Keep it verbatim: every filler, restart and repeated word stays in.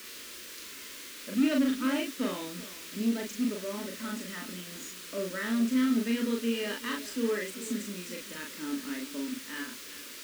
If you have an iPhone and you'd like to keep up with all the concert happenings around town, available at the uh, App Store is the Cincy Music dot com iPhone app.